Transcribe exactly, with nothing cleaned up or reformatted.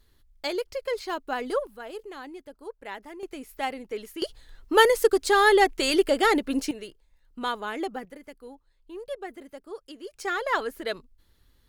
Electrical shop వాళ్ళు wire నాణ్యతకు ప్రాధాన్యత ఇస్తారని తెలిసి మనసుకు చాలా తేలికగా అనిపించింది. మా వాళ్ళ భద్రతకు, ఇంటి భద్రతకు ఇది చాలా అవసరం.